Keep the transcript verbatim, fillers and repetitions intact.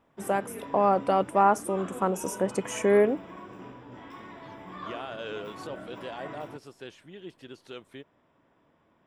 Du sagst, oh, dort warst du und du fandest es richtig schön. Ja, äh, ist auf der einen Art ist es sehr schwierig, dir das zu empfehlen.